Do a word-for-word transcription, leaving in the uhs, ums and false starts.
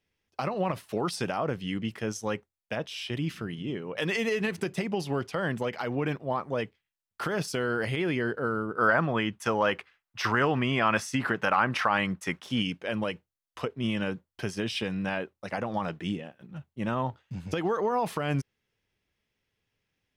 I don't want to force it out of you because like that's shitty for you. And, it, and if the tables were turned, like I wouldn't want like Chris or Haley or, or or Emily to like drill me on a secret that I'm trying to keep and like put me in a position that like I don't want to be in, you know? Mm-hmm. It's like we're we're all friends.